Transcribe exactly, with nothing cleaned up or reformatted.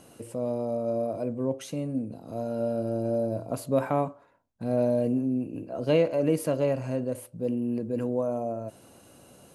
فالبلوكشين آه، أصبح آه، غير ليس غير هدف، بل بل هو